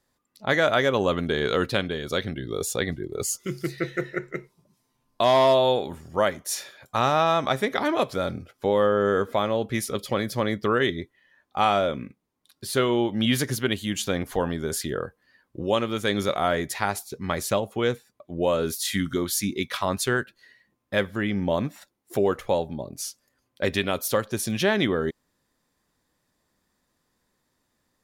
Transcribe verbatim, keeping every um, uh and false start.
I got I got eleven days or ten days. I can do this. I can do this. All right. Um, I think I'm up then for final piece of twenty twenty-three. Um, so music has been a huge thing for me this year. One of the things that I tasked myself with was to go see a concert every month for twelve months. I did not start this in January.